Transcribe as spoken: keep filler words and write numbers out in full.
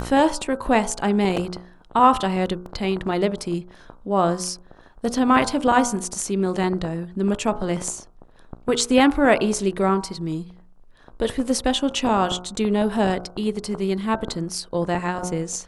first request I made, after I had obtained my liberty, was that I might have license to see Mildendo, the metropolis, which the Emperor easily granted me, but with the special charge to do no hurt either to the inhabitants or their houses.